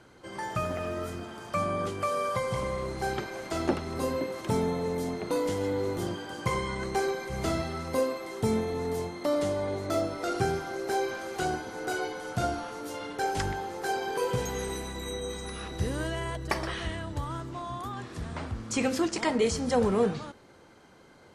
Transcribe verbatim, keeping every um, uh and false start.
지금 솔직한 내 심정으론